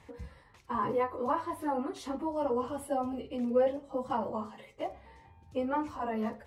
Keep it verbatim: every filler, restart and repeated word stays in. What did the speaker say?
А яг угаахаас өмнө шампугаар угаахаас өмнө энэ вэр хуухаа угаах хэрэгтэй. Энэ маань хараа яг